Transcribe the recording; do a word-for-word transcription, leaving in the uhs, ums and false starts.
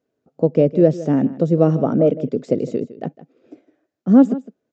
kokee työssään tosi vahvaa merkityksellisyyttä.